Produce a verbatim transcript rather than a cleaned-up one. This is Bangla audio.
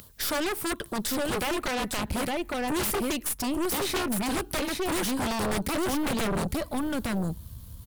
ষোলো ফুট উচ্চ খোদাই করা খোদাই করা ক্রুসিফিক্সটি ক্রুসিফিক্স বৃহত্তম ক্রুশগুলির মধ্যে অন্যতম